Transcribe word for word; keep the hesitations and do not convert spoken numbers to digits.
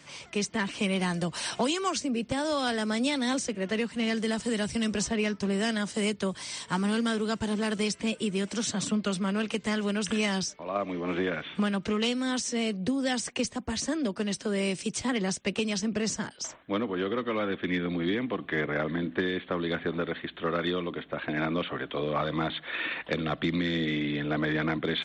que está generando. Hoy hemos invitado a la mañana al secretario general de la Federación Empresarial Toledana, FEDETO, a Manuel Madruga, para hablar de este y de otros asuntos. Manuel, ¿qué tal? Buenos días. Hola, muy buenos días. Bueno, problemas, eh, dudas, ¿qué está pasando con esto de fichar en las pequeñas empresas? Bueno, pues yo creo que lo ha definido muy bien, porque realmente esta obligación de registro horario lo que está generando, sobre todo además en la pyme y en la mediana empresa,